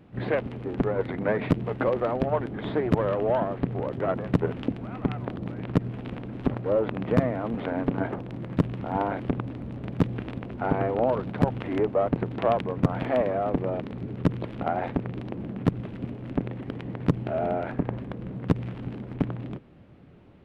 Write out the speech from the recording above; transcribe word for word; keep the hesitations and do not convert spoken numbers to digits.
accepted his resignation because I wanted to see where I was before I got into a dozen jams, and uh, I I want to talk to you about the problem I have. Uh, I uh,